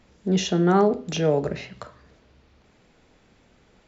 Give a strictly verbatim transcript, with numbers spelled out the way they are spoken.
нешенал джеографик